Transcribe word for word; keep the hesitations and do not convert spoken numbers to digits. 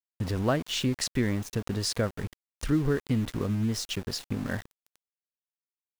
The delight she experienced at the discovery threw her into a mischievous humor.